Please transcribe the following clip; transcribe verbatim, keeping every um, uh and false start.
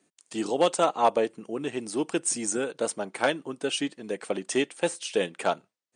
Die Roboter arbeiten ohnehin so präzise, dass man keinen Unterschied in der Qualität feststellen kann.